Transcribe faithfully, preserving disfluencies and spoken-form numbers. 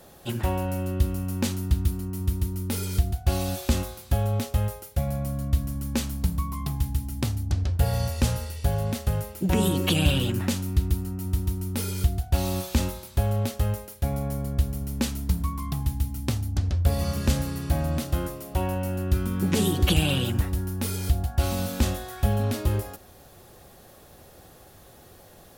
Amen. Be game. Be game.